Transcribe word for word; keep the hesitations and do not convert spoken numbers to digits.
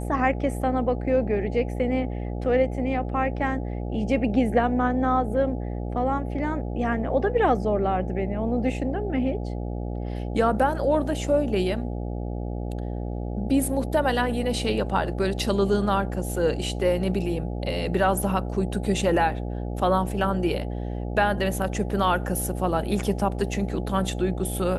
herkes sana bakıyor, görecek seni tuvaletini yaparken, iyice bir gizlenmen lazım falan filan. Yani o da biraz zorlardı beni. Onu düşündün mü hiç? Ya ben orada şöyleyim. Biz muhtemelen yine şey yapardık, böyle çalılığın arkası, işte ne bileyim e, biraz daha kuytu köşeler falan filan diye. Ben de mesela çöpün arkası falan ilk etapta, çünkü utanç duygusu